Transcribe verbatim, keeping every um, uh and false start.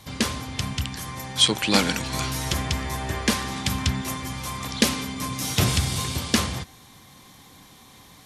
Soktular beni okula.